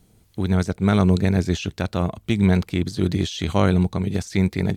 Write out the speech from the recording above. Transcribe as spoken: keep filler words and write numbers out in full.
úgynevezett melanogenezésük, tehát a pigmentképződési hajlamok, ami ugye szintén egy